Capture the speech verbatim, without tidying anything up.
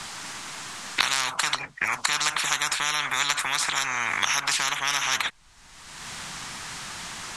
انا اؤكد لك اؤكد لك في حاجات فعلا بيقول لك في مصر محدش يعرف عنها حاجه.